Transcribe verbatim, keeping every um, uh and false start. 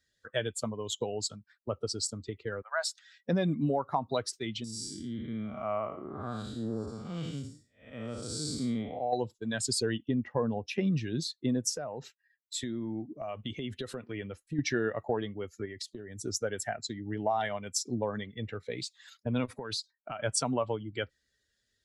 edit some of those goals and let the system take care of the rest. And then more complex agents, uh, all of the necessary internal changes in itself to uh, behave differently in the future according with the experiences that it's had. So you rely on its learning interface. And then, of course, uh, at some level, you get